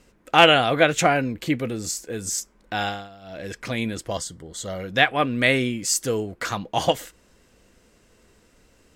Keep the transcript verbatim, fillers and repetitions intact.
I don't know. I've got to try and keep it as as uh, as clean as possible. So that one may still come off.